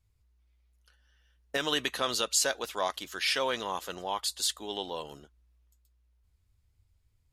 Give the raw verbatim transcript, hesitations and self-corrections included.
Emily becomes upset with Rocky for showing off and walks to school alone.